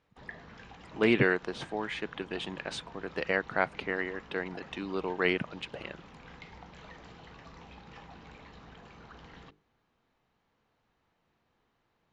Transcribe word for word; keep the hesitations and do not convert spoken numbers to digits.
Later, this four-ship division escorted the aircraft carrier during the Doolittle raid on Japan.